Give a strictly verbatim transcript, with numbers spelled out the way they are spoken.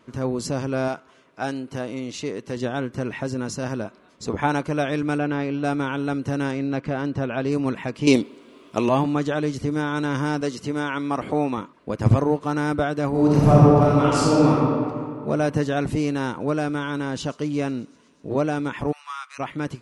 سهلا أنت إن شئت جعلت الحزن سهلا سبحانك لا علم لنا إلا ما علمتنا إنك أنت العليم الحكيم اللهم اجعل اجتماعنا هذا اجتماعا مرحوما وتفرقنا بعده تفرقا معصوما ولا تجعل فينا ولا معنا شقيا ولا محروما برحمتك